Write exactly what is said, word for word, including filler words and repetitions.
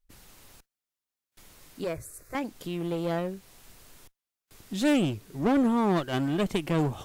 Yes, thank you, Leo. Z, run hard and let it go